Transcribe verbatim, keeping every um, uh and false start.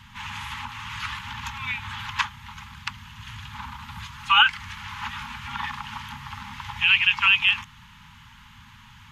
What? You're not gonna try and get